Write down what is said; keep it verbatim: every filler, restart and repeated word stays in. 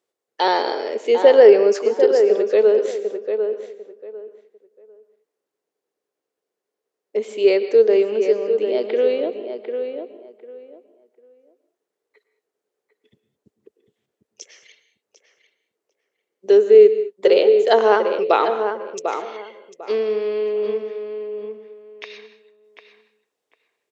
Ah, sí, esa la vimos juntos, ¿te recuerdas? ¿Te recuerdas? Es cierto, la vimos en un día, creo yo. Dos de tres, ajá, va, va. Mm.